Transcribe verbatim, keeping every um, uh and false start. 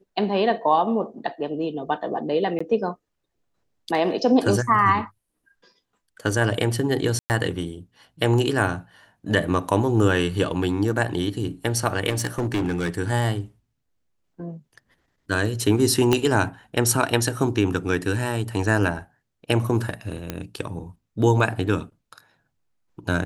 em thấy là có một đặc điểm gì nổi bật ở bạn đấy làm em thích không? Mà em lại chấp nhận thật yêu ra xa ấy. Thật ra là em chấp nhận yêu xa tại vì em nghĩ là để mà có một người hiểu mình như bạn ý thì em sợ là em sẽ không tìm được người thứ hai. Ừ. Đấy, chính vì suy nghĩ là em sợ em sẽ không tìm được người thứ hai, thành ra là em không thể kiểu buông bạn ấy được. Đấy.